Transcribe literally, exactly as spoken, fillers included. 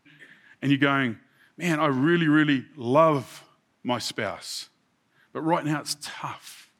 And you're going, man, I really, really love my spouse, but right now it's tough.